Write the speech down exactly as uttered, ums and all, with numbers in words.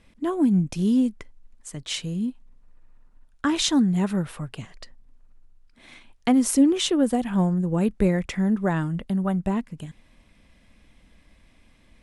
"No, indeed," said she. "I shall never forget." And as soon as she was at home, the White Bear turned round and went back again.